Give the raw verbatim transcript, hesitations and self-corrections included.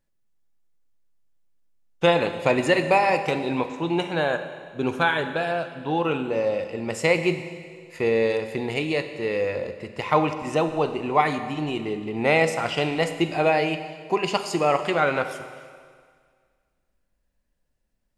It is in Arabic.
فعلا. فلذلك بقى كان المفروض ان احنا بنفعل بقى دور ال- المساجد في في ان هي ت- ت- تحاول تزود الوعي الديني لل- للناس، عشان الناس تبقى بقى ايه، كل شخص يبقى رقيب على نفسه.